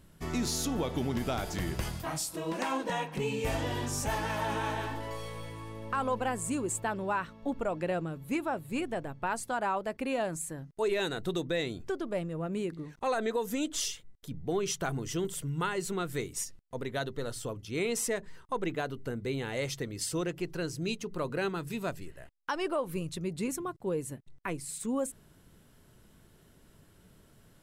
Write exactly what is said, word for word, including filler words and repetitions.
e sua comunidade. Pastoral da Criança. Alô Brasil, está no ar o programa Viva a Vida da Pastoral da Criança. Oi Ana, tudo bem? Tudo bem, meu amigo. Olá, amigo ouvinte. Que bom estarmos juntos mais uma vez. Obrigado pela sua audiência, obrigado também a esta emissora que transmite o programa Viva a Vida. Amigo ouvinte, me diz uma coisa, as suas